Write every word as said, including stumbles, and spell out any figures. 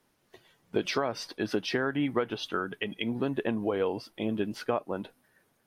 The Trust is a charity registered in England and Wales and in Scotland.